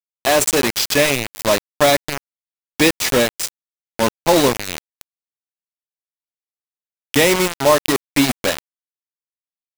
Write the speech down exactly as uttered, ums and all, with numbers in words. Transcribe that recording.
asset exchange like Kraken, Bittrex, or Polaroid. Gaming market feedback.